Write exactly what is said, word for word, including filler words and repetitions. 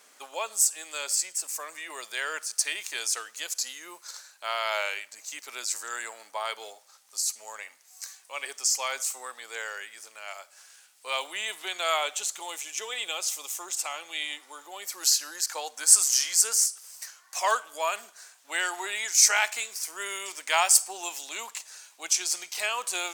The ones in the seats in front of you are there to take as our gift to you, uh, to keep it as your very own Bible this morning. I want to hit the slides for me there, Ethan. Uh, well, we've been uh, just going, if you're joining us for the first time, we, we're going through a series called This is Jesus, Part one, where we're tracking through the Gospel of Luke, which is an account of